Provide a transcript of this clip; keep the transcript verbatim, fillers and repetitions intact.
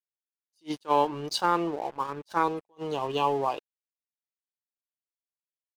自助午餐和晚餐均有優惠